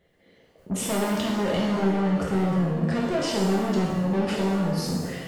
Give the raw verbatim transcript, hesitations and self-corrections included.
Severken böyle en böyle noktalardan, hatta şey bana geldi, böyle falan olsun.